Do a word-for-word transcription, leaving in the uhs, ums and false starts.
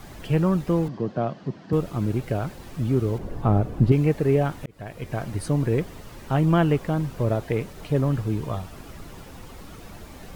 ᱠᱷᱮᱞᱳᱰ ᱫᱚ ᱜᱚᱴᱟ ᱩᱛᱛᱚᱨ ᱟᱢᱮᱨᱤᱠᱟ, ᱤᱭᱩᱨᱳᱯ ᱟᱨ ᱡᱮᱜᱮᱫ ᱨᱮᱭᱟᱜ ᱮᱴᱟᱜ ᱮᱴᱟᱜ ᱫᱤᱥᱚᱢ ᱨᱮ ᱟᱭᱢᱟ ᱞᱮᱠᱟᱱ ᱦᱚᱨᱟᱛᱮ ᱠᱷᱮᱞᱳᱰ ᱦᱩᱭᱩᱜᱼᱟ ᱾